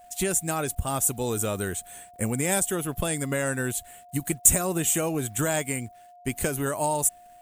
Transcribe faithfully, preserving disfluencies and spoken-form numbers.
It's just not as possible as others. And when the Astros were playing the Mariners, you could tell the show was dragging because we were all